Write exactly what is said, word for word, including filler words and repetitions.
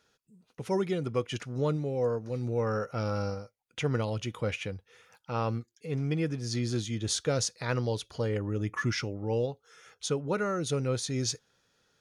Before we get into the book, just one more one more uh, terminology question. Um, in many of the diseases you discuss, animals play a really crucial role. So what are zoonoses